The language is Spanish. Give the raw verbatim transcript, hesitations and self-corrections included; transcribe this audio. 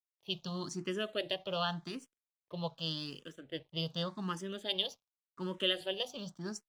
Si tú, si te has dado cuenta, pero antes, como que, o sea, te, te digo como hace unos años, como que las faldas y vestidos